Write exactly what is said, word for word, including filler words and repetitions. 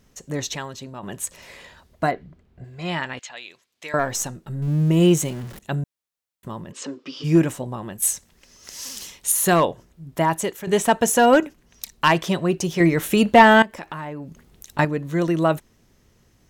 There's challenging moments. But man, I tell you, there are some amazing, amazing moments, some beautiful moments. So that's it for this episode. I can't wait to hear your feedback. I I would really love